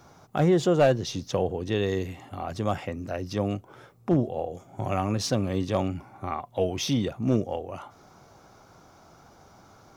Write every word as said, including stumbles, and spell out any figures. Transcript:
啊，迄个所在就是造福这个啊，即马现代这种布偶，哦，人咧算的迄种啊偶戏啊木偶啊。